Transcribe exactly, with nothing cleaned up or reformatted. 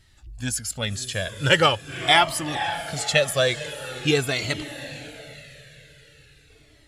This explains Chet. They go, absolutely. Because Chet's like, he has that hip.